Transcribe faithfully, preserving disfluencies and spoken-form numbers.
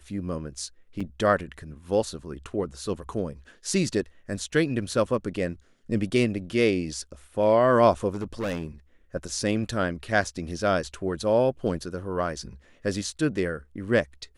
few moments, he darted convulsively toward the silver coin, seized it, and straightened himself up again, and began to gaze afar off over the plain, at the same time casting his eyes towards all points of the horizon, as he stood there erect